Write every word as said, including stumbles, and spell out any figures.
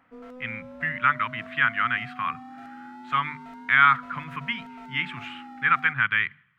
en by langt oppe i et fjernt hjørne af Israel, som er kommet forbi Jesus netop den her dag,